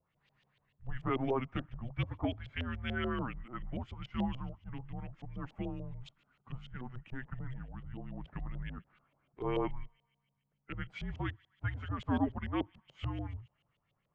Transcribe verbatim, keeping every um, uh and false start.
we've had a lot of technical difficulties here and there, and, and most of the shows are, you know, doing them from their phones, because, you know, they can't come in here. We're the only ones coming in here. Um, and it seems like things are going to start opening up soon.